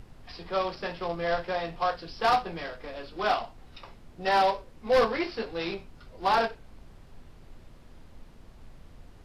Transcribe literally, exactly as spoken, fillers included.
Mexico, Central America, and parts of South America as well. Now, more recently, a lot of